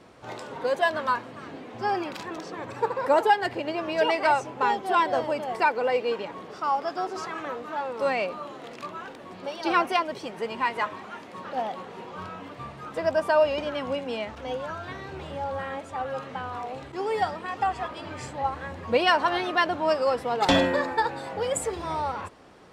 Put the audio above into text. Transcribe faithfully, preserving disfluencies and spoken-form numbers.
隔钻的吗？这个你看不上。隔钻的肯定就没有那个满钻的会价格那个一点。好的都是镶满钻了。对。没有。就像这样的品质，你看一下。对。这个都稍微有一点点微绵。没有啦，没有啦，小笼包。如果有的话，到时候给你说啊。没有，他们一般都不会给我说的。为什么？